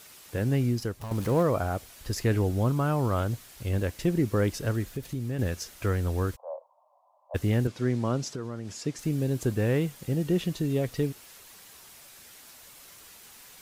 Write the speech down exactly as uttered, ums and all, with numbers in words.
Then they use their Pomodoro app to schedule one mile run and activity breaks every fifty minutes during the workday. At the end of three months, they're running sixty minutes a day in addition to the activity.